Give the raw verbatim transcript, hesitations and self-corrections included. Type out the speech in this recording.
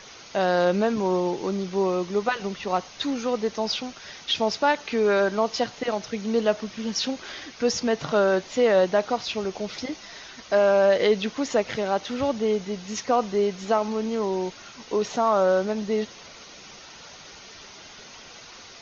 euh, même au, au niveau global, donc il y aura toujours des tensions. Je pense pas que euh, l'entièreté entre guillemets de la population peut se mettre euh, euh, d'accord sur le conflit, euh, et du coup ça créera toujours des, des discordes, des disharmonies au, au sein euh, même des